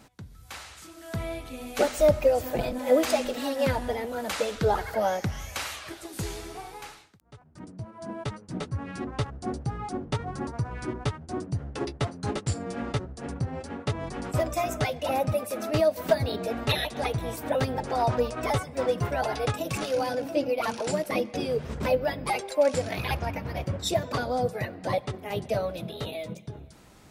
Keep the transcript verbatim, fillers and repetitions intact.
What's up, girlfriend? I wish I could hang out, but I'm on a big block walk. Sometimes my dad thinks it's real funny to act like he's throwing the ball, but he doesn't really throw it. It takes me a while to figure it out, but once I do, I run back towards him and I act like I'm gonna jump all over him, but I don't in the end.